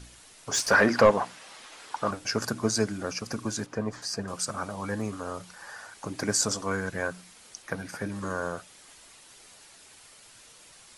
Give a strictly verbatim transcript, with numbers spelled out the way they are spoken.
مستحيل طبعا. انا شفت الجزء ال- شفت الجزء التاني في السينما بصراحة. الاولاني ما كنت لسه صغير يعني، كان الفيلم